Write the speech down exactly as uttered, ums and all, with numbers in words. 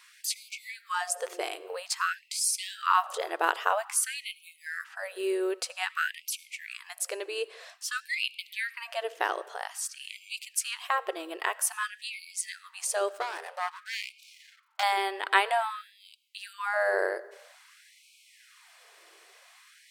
surgery was the thing. We talked so often about how excited we were for you to get bottom surgery, and it's going to be so great, and you're going to get a phalloplasty, and we can see it happening in X amount of years, and it will be so fun, and blah, blah, blah. And I know your